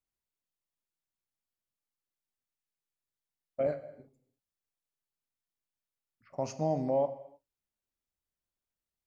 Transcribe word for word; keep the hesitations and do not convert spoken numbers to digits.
Ouais, franchement, moi,